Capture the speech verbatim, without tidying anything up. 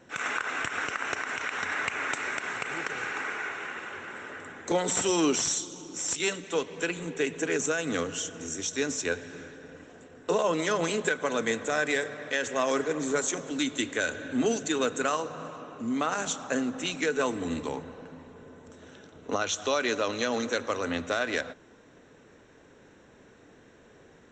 Con sus ciento treinta y tres años de existencia, la Unión Interparlamentaria es la organización política multilateral más antigua del mundo. La historia de la Unión Interparlamentaria